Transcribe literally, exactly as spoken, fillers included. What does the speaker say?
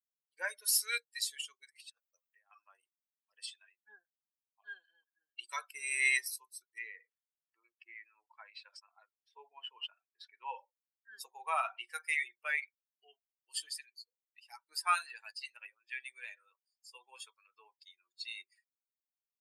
意外とスーって就職できちゃったので、あんまりあれしない。うんうんうん、理科系卒で文系の会社さん、総合商社なんですけど、うん、そこが理科系をいっぱい募集してるんですよ。ひゃくさんじゅうはちにんだかよんじゅうにんぐらいの総合職の同期のうち